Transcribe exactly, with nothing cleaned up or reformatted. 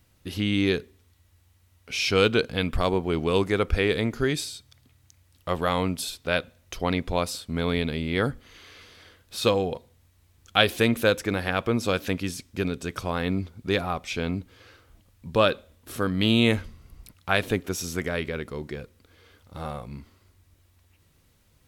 he should and probably will get a pay increase around that twenty plus million a year. So I think that's going to happen. So I think he's going to decline the option. But for me, I think this is the guy you got to go get. Um,